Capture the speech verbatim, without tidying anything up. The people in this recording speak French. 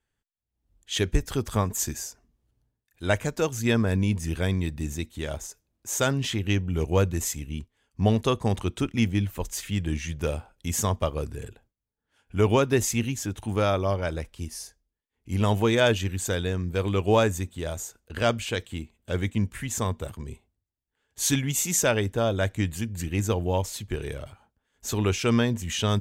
Chapitre trente-six. La quatorzième année du règne d'Ézéchias, Sanchérib, le roi de Syrie, monta contre toutes les villes fortifiées de Juda et s'empara d'elles. Le roi d'Assyrie se trouvait alors à Lachis. Il envoya à Jérusalem vers le roi Ézéchias, Rabshakeh, avec une puissante armée. Celui-ci s'arrêta à l'aqueduc du réservoir supérieur, sur le chemin du champ